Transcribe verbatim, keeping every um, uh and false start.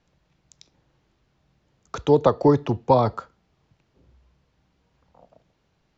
кто такой тупак